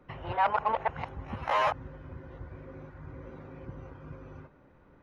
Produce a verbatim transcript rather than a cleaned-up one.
Inama